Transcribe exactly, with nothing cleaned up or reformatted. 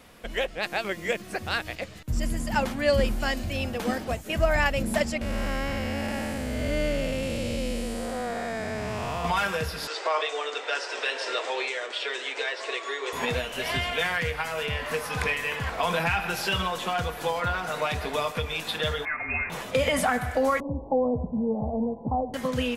We're gonna have a good time. This is a really fun theme to work with. People are having such a... On my list, this is probably one of the best events of the whole year. I'm sure you guys can agree with me that this is very highly anticipated. On behalf of the Seminole Tribe of Florida, I'd like to welcome each and every one. It is our forty-fourth year, and it's hard to believe.